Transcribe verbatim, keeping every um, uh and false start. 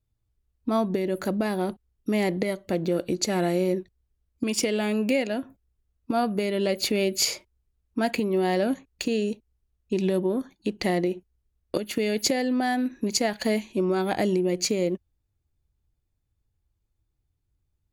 ma obedo kabaka me adek pa jo Icrael. Michelangelo ma obedo lacwec ma kinywalo ki i lobo Italy ocweyo cal man ni cake i mwaka alip acel.